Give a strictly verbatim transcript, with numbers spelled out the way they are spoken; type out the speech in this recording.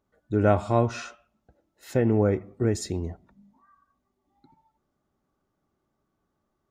de la Roush Fenway Racing.